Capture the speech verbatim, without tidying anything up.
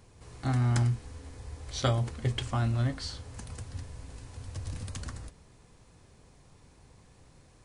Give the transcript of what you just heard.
Um, so, if define Linux.